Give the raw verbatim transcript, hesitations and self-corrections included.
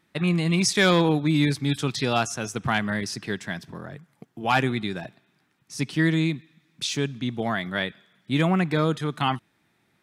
I mean, in Istio, we use mutual T L S as the primary secure transport, right? Why do we do that? Security should be boring, right? You don't want to go to a conference